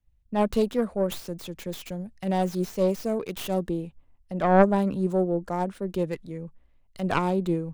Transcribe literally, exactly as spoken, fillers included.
Now take your horse, said Sir Tristram, and as ye say so, it shall be, and all thine evil will God forgive it you, and I do.